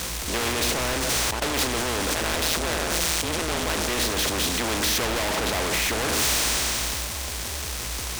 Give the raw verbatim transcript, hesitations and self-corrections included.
during this time, I was in the room, and I swear, even though my business was doing so well because I was short,